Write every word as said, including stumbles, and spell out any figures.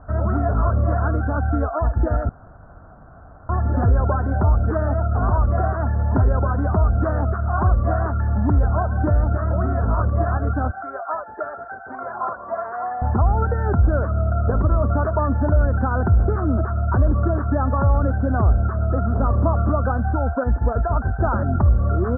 We're up there, and it has to be up there. Tell your body up there, up there. Tell your body up there, up there. We're up there, we're up there, and it has to be up there, we're up there. How this? The producer, the bounce lyrical king, and them still can't go around it, you know. This is a pop plug and true French production.